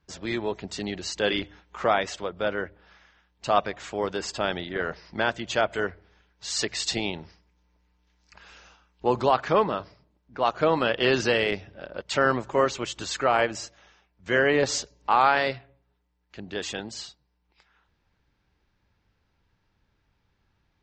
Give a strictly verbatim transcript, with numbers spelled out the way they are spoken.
As we will continue to study Christ, what better topic for this time of year? Matthew chapter sixteen. Well, glaucoma. Glaucoma is a, a term, of course, which describes various eye conditions